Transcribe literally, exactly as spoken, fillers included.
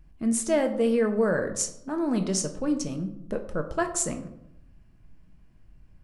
Instead, they hear words, not only disappointing, but perplexing.